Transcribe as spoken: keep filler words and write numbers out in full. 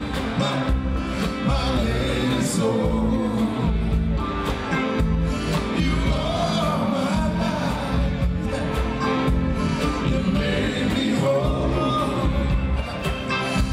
my, my head and soul. You are my life. You made me whole.